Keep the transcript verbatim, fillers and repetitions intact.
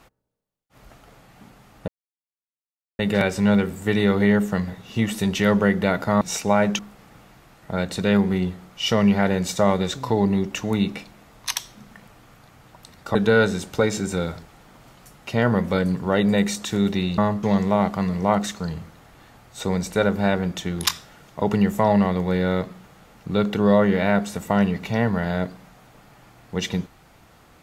Hey guys, another video here from Houston Jailbreak dot com. Slide. Uh, today we'll be showing you how to install this cool new tweak. What it does is places a camera button right next to the to unlock on the lock screen. So instead of having to open your phone all the way up, look through all your apps to find your camera app, which can